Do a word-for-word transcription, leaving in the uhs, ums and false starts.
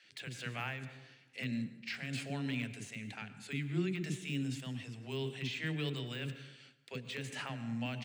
to survive and transforming at the same time. So you really get to see in this film his will, his sheer will to live, but just how much